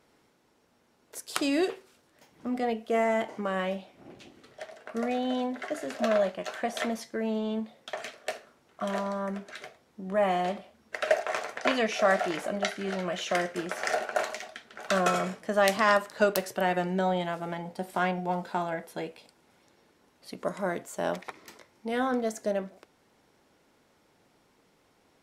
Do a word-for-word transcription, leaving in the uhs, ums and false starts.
It's cute. I'm gonna get my green, this is more like a Christmas green, um, red. These are Sharpies. I'm just using my Sharpies because um, I have Copics, but I have a million of them, and to find one color, it's like super hard. So now I'm just going to